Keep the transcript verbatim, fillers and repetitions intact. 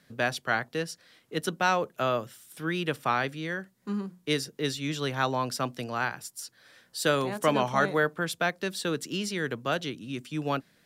best practice, it's about a three to five year mm-hmm. is, is usually how long something lasts. So That's from a, a hardware point. perspective, so it's easier to budget if you want